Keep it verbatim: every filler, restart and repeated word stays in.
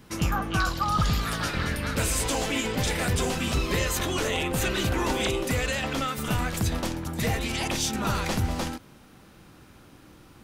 Das ist Tobi, Checker Tobi, der ist cool, hey, ziemlich groovy. Der, der immer fragt, der die Action mag.